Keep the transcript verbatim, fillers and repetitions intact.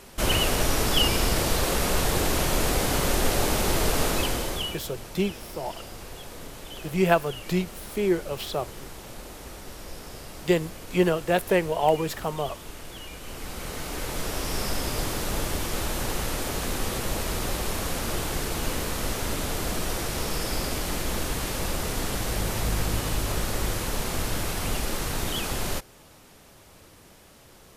It's a deep thought. If you have a deep fear of something, then, you know, that thing will always come up.